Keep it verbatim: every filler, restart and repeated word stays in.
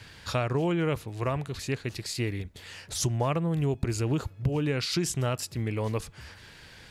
хорроров в рамках всех этих серий. Суммарно у него призовых более шестнадцать миллионов